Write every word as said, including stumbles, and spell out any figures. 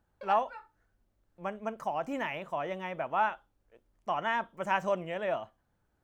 แล้วมันมันขอที่ไหนขอยังไงแบบว่าต่อหน้าประชาชนอย่างเงี้ยเลยเหรอ